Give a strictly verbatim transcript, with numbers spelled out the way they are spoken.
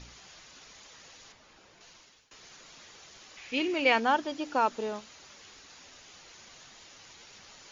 фильмы леонардо ди каприо